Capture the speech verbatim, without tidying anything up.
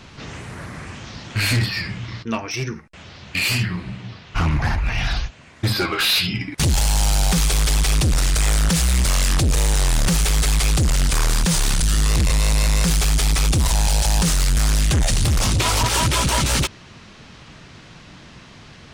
Non, Gilou. Gilou. Et ça va chier.